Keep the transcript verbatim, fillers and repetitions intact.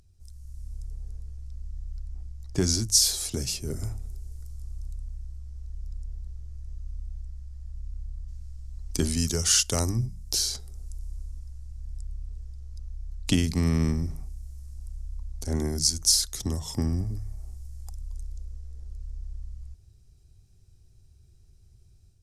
der Sitzfläche. Der Widerstand gegen deine Sitzknochen.